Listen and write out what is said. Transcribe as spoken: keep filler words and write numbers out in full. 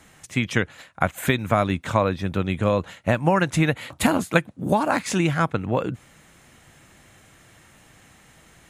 teacher at Finn Valley College in Donegal. Uh, morning, Tina. Tell us, like, what actually happened? What...